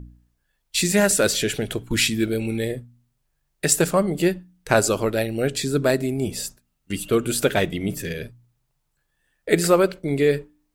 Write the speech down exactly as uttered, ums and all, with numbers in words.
چیزی هست از چشم تو پوشیده بمونه؟ استفان میگه تظاهر در این مورد چیز بدی نیست. ویکتور دوست قدیمیته؟ الیزابت میگه